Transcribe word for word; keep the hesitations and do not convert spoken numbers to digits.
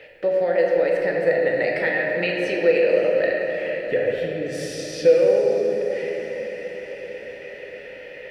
before his voice comes in, and it kind of makes you wait a little bit. Yeah, he's so